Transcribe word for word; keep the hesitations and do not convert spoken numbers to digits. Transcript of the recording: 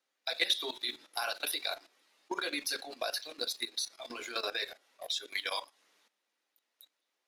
Aquest últim, ara traficant, organitza combats clandestins amb l'ajuda de Vega, el seu millor home.